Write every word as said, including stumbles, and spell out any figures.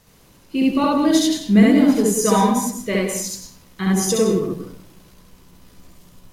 He published many of his songs, texts, and a storybook.